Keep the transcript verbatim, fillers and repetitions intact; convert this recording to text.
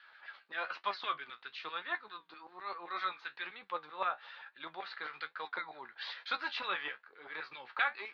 способен этот человек. Уроженца Перми подвела любовь, скажем так, к алкоголю. Что за человек, Грязнов? Как,